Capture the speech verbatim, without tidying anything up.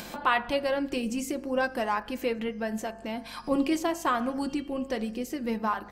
पाठ्यक्रम तेज़ी से पूरा करा के फेवरेट बन सकते हैं, उनके साथ सहानुभूतिपूर्ण तरीके से व्यवहार